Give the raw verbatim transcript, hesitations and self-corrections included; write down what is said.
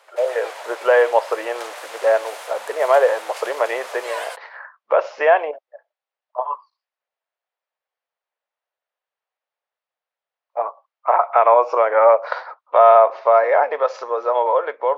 بتلاقي المصريين في ميلان الدنيا ماليه، المصريين مالين الدنيا يعني. بس يعني اه اه انا مصري اه ف... فيعني بس زي ما بقول لك برضه